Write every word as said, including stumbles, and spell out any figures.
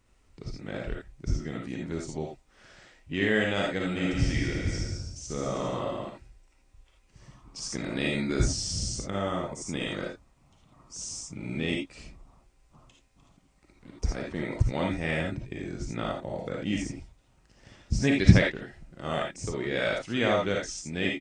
Doesn't matter. This is going to be invisible. You're not going to need to see this. So, I'm just going to name this, uh, let's name it Snake. Typing with one hand is not all that easy. Snake detector. Alright, so we have three objects, snake,